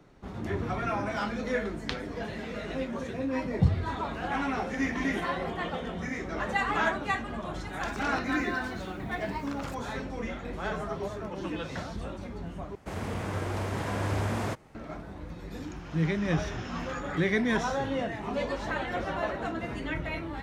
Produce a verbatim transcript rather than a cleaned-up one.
আমি তো খেয়ে ফেলছি না না না দিদি দিদি দিদি আচ্ছা আর কি আর কোনো কোশ্চেন আছে না দিদি একটু কোশ্চেন করি ভাই আমরা কোশ্চেনগুলো নিয়ে লিখে নিয়ে এসেছি লিখে নিয়ে এসেছি আমাদের সাড়ে নটা বাজে আমাদের ডিনার টাইম